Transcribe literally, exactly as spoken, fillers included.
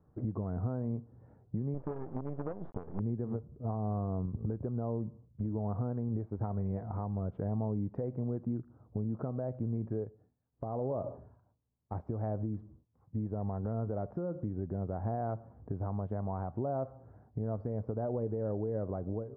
you're going hunting, you need to you need to register. You need to um, let them know you're going hunting. This is how many how much ammo you taking with you. When you come back, you need to follow up. I still have these. These are my guns that I took. These are the guns I have. This is how much ammo I have left. You know what I'm saying? So that way they're aware of like what